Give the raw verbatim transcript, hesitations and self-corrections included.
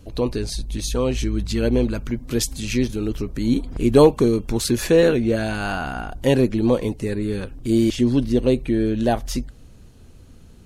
Importante institution, je vous dirais même la plus prestigieuse de notre pays. Et donc, euh, pour ce faire, il y a un règlement intérieur. Et je vous dirais que l'article